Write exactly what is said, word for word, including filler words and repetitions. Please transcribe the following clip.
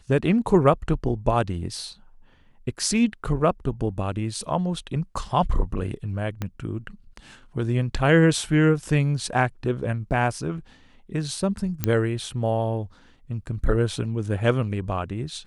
that incorruptible bodies exceed corruptible bodies almost incomparably in magnitude, for the entire sphere of things, active and passive, is something very small in comparison with the heavenly bodies.